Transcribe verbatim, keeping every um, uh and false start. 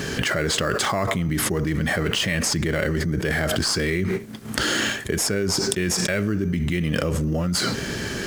and try to start talking before they even have a chance to get out everything that they have to say. It says it's ever the beginning of one's